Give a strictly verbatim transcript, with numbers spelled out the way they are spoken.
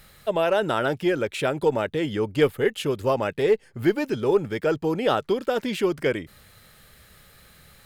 અમારા નાણાકીય લક્ષ્યાંકો માટે યોગ્ય ફિટ શોધવા માટે વિવિધ લોન વિકલ્પોની આતુરતાથી શોધ કરી.